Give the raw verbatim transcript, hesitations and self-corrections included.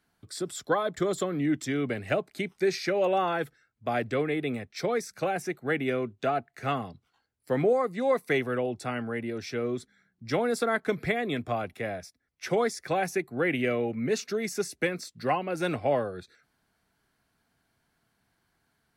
Subscribe to us on YouTube and help keep this show alive by donating at choice classic radio dot com. For more of your favorite old-time radio shows, join us on our companion podcast, Choice Classic Radio, Mystery, Suspense, Dramas, and Horrors.